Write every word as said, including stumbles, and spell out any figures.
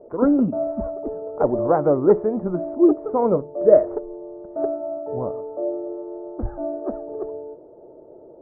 Three. I would rather listen to the sweet song of death. What?